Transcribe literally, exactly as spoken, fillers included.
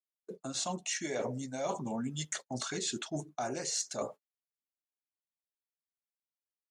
Un sanctuaire mineur dont l'unique entrée se trouve à l'est.